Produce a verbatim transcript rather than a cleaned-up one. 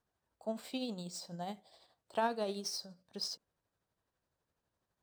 Confie nisso, né. Traga isso para o seu